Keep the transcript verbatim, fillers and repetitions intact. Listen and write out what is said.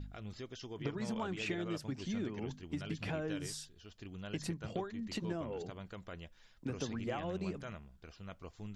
anunció que su gobierno había llegado a la conclusión de que los tribunales militares, esos tribunales que tanto criticó cuando estaba en campaña, proseguirían en Guantánamo tras una profunda